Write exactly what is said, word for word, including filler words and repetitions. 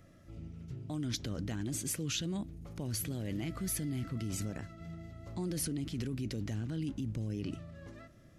Ono što danas slušamo poslao je neko sa nekog izvora. Onda su neki drugi dodavali i bojili.